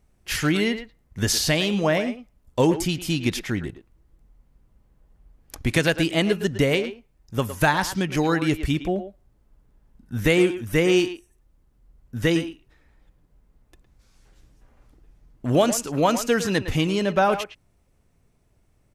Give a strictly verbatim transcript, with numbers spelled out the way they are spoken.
treated the same way O T T gets treated. Because at the end of the day, the vast majority of people, they, they, they, once, once there's an opinion about